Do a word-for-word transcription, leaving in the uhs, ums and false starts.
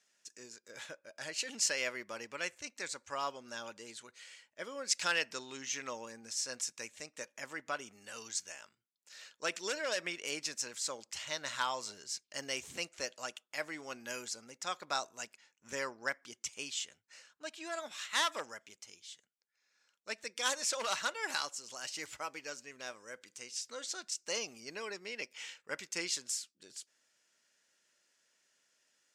is I shouldn't say everybody, but I think there's a problem nowadays where everyone's kind of delusional in the sense that they think that everybody knows them. Like literally, I meet agents that have sold ten houses and they think that like everyone knows them. They talk about like their reputation. I'm like, you don't have a reputation. Like the guy that sold one hundred houses last year probably doesn't even have a reputation. There's no such thing. You know what I mean? Like, reputation's it's